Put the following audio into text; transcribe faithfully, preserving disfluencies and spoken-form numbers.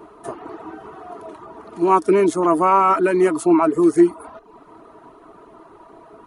مواطنين شرفاء لن يقفوا مع الحوثي